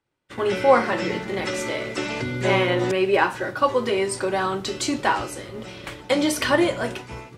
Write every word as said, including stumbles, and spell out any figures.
twenty-four hundred the next day, and maybe after a couple days go down to two thousand, and just cut it like